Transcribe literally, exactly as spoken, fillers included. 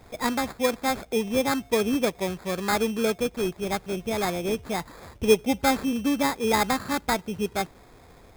ambas fuerzas hubieran podido conformar un bloque que hiciera frente a la derecha. Preocupa sin duda la baja participación